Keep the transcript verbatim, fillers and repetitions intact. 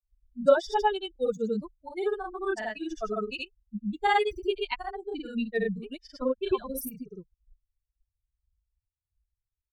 দশটা মিনিট পর্যন্ত পনেরো নম্বর জাতীয় সড়কে বিকালের থেকে একান্ন কিলোমিটার দূরে শহরটি অবস্থিত।